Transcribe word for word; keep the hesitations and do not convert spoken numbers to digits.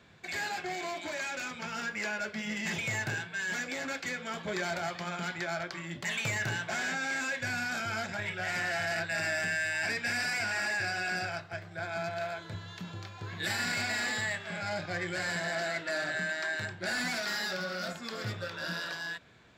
Ya Rabbi ko ya Rahman ya Rabbi ya Rahman Maimuna ke ma ko ya Rahman ya Rabbi ya Rahman la ilaha illa la ilaha illa la